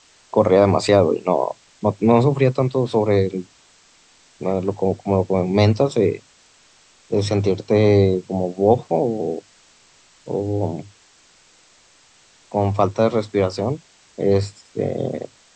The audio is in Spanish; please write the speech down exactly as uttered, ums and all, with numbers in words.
corría demasiado y no, no, no sufría tanto sobre el- no, lo, como, como lo comentas, de, de sentirte como bojo o, o con falta de respiración. Este,